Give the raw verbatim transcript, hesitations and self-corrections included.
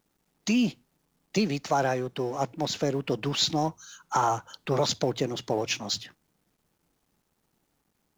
tí, tí vytvárajú tú atmosféru, to dusno a tú rozpoltenú spoločnosť.